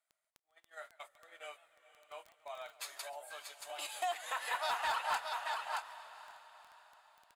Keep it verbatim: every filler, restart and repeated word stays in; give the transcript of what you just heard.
when you're afraid of Adobe products, but you're also just like